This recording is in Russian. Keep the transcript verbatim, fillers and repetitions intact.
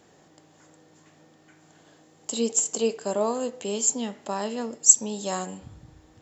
тридцать три коровы песня павел смеян